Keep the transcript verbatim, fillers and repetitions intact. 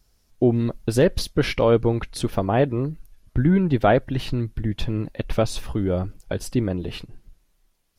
Um Selbstbestäubung zu vermeiden, blühen die weiblichen Blüten etwas früher als die männlichen.